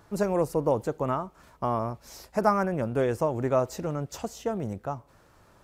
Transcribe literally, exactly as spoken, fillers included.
수험생으로서도 어쨌거나 어, 해당하는 연도에서 우리가 치르는 첫 시험이니까